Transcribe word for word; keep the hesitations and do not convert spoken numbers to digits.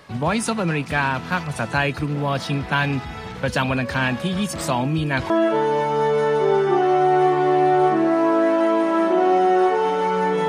Voice of America ภาคภาษาไทยกรุงวอชิงตันประจำวันอังคารที่ยี่สิบสองมีนาคม